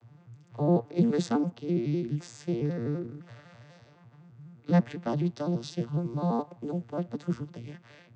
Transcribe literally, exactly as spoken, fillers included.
Oh, il me semble qu'il fait euh, la plupart du temps dans ses romans, non pas, pas toujours d'ailleurs,